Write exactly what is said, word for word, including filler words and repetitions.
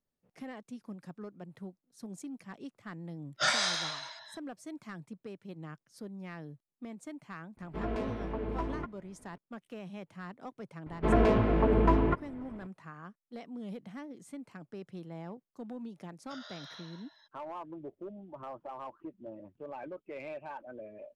ขณะที่คนขับรถบรรทุกส่งสินค้าอีกท่านหนึ่งกล่าวว่าสำหรับเส้นทางที่เปเพนักส่วนใหญ่แม่นเส้นทางทางภาคเหนือเพราะหลายบริษัทมาแก้แห่ทาดออกไปทางด้านซ้ายแขวงม่วงน้ำถาและเมื่อเฮ็ดให้เส้นทางเปเพแล้วก็บ่มีการซ่อมแต่งคืนเฮาว่ามันบ่คุ้มเฮาเซาเฮาคิดแน่ส่วนหลายรถแก้แห่ทาดนั่นแหละ